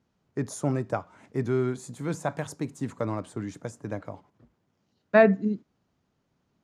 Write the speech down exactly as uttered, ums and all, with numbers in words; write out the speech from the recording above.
Et de son état et de, si tu veux, sa perspective quoi dans l'absolu. Je sais pas si tu es d'accord? Bah, d i